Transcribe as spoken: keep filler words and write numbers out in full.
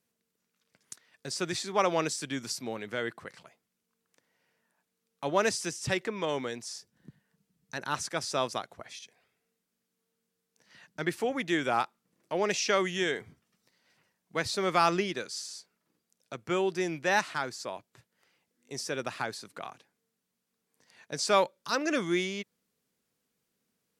And so this is what I want us to do this morning very quickly. I want us to take a moment and ask ourselves that question. And before we do that, I want to show you where some of our leaders are building their house up instead of the house of God. And so I'm going to read